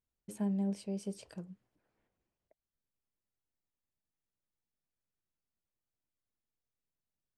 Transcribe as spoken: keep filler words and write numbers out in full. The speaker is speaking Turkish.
Seninle alışverişe çıkalım.